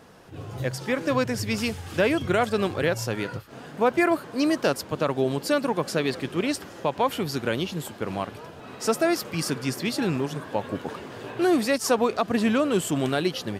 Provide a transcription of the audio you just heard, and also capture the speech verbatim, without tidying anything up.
Эксперты в этой связи дают гражданам ряд советов. Во-первых, не метаться по торговому центру, как советский турист, попавший в заграничный супермаркет. Составить список действительно нужных покупок. Ну и взять с собой определенную сумму наличными,